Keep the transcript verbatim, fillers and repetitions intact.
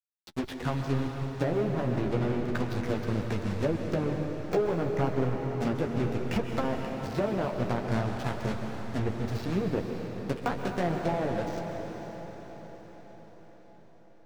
which comes in very handy when I need to concentrate on a busy roadway or when I'm travelling and I just need to kick back, zone out the background chatter and listen to some music. The fact that they're wireless